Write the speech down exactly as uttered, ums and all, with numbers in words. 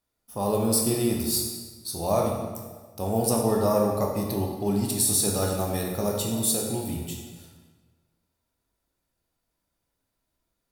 Fala, meus queridos, suave? Então vamos abordar o capítulo Política e Sociedade na América Latina no século vinte.